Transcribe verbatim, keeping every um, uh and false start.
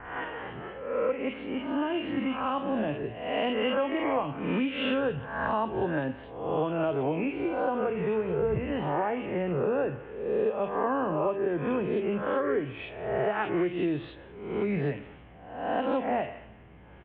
It's, it's nice to be complimented. And, and don't get me wrong, we should compliment one another. When we see somebody doing good, it is right and good. Uh, affirm what they're doing. Encourage that which is pleasing. That's okay.